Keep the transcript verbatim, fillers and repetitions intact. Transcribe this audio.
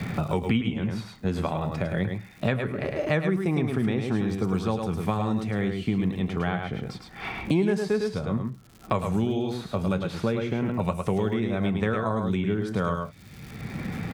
Uh, obedience is voluntary. Every, everything in Freemasonry is the result of voluntary human interactions. In a system of rules, of legislation, of authority, I mean, there are leaders, there are